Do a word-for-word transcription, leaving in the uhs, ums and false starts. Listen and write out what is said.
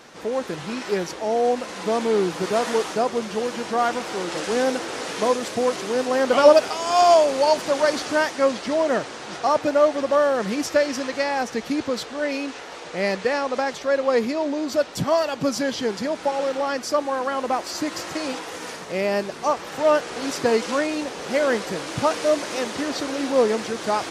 Fourth, and he is on the move. The Dublin, Dublin, Georgia driver for the Wynn Motorsports, Wynn Land Development. Oh, off the racetrack goes Joyner. Up and over the berm. He stays in the gas to keep us green. And down the back straightaway, he'll lose a ton of positions. He'll fall in line somewhere around about sixteenth. And up front, we stay green. Harrington, Putnam, and Pearson Lee Williams, your top